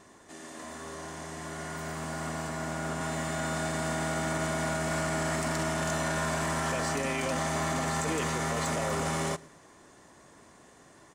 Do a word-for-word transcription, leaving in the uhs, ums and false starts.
Сейчас я ее навстречу поставлю.